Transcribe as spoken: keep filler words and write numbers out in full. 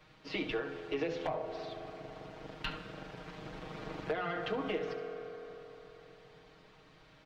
Procedure is as follows. There are two discs